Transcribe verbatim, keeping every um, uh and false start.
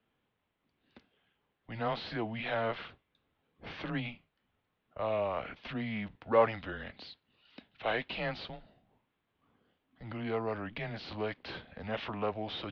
we now see that we have three uh, three routing variants. If I hit cancel and go to the router again and select an effort level such